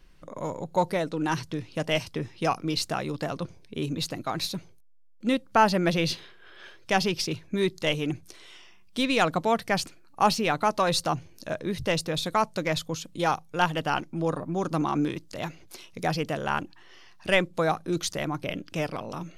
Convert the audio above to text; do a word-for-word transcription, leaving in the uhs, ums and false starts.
kokeiltu, nähty ja tehty ja mistä on juteltu ihmisten kanssa. Nyt pääsemme siis käsiksi myytteihin. Kivijalka-podcast, asia katoista, yhteistyössä Kattokeskus ja lähdetään mur- murtamaan myyttejä ja käsitellään remppoja yksi teema kerrallaan.